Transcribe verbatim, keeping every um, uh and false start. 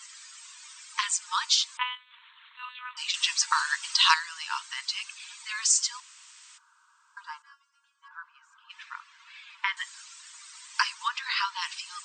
As much as those relationships are entirely authentic, there is still a dynamic that can never be escaped from. And I wonder how that feels